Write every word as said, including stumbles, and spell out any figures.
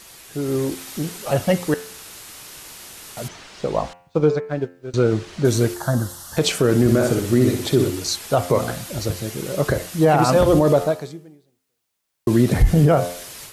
who I think really so well. So there's a kind of there's a there's a kind of pitch for a new method of reading too in this book, as I take it. Okay, yeah. Can you say a little bit more about that, because you've been using reading? Yeah.